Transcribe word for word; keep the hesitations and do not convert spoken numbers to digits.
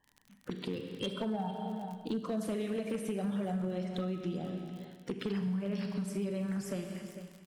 Porque es como inconcebible que sigamos hablando de esto hoy día, de que las mujeres las consideren, no sé,